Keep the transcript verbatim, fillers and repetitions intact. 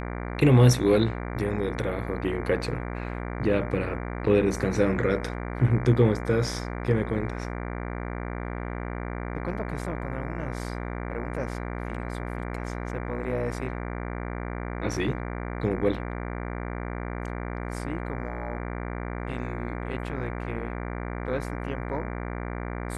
Aquí nomás igual, llegando del trabajo aquí en Cacho, ya para poder descansar un rato. ¿Tú cómo estás? ¿Qué me cuentas? Te cuento que estaba con algunas preguntas filosóficas, se podría decir. ¿Ah, sí? ¿Cómo cuál? Sí, como el hecho de que todo este tiempo